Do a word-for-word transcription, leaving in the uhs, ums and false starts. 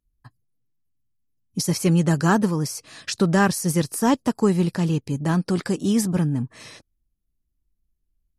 И совсем не догадывалась, что дар созерцать такое великолепие дан только избранным,